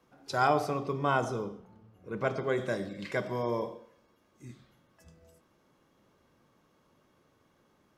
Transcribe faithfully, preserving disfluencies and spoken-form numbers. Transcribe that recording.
Ciao, sono Tommaso, reparto qualità, il capo